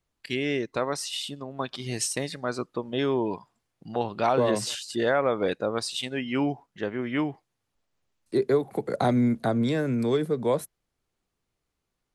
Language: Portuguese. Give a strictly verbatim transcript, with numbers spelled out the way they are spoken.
Que tava assistindo uma aqui recente, mas eu tô meio morgado de Qual? assistir ela, velho. Tava assistindo You. Já viu You? Eu, eu- a, a minha noiva gosta